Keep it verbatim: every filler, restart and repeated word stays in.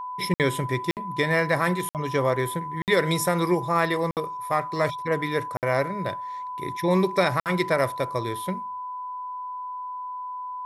düşünüyorsun peki? Genelde hangi sonuca varıyorsun? Biliyorum insanın ruh hali onu farklılaştırabilir kararını da. Çoğunlukla hangi tarafta kalıyorsun?